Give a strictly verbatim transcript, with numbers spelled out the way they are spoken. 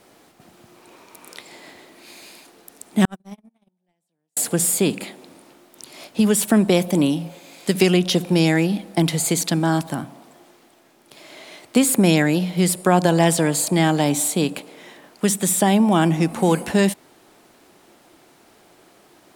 Now a man named Lazarus was sick. He was from Bethany, the village of Mary and her sister Martha. This Mary, whose brother Lazarus now lay sick, was the same one who poured perfume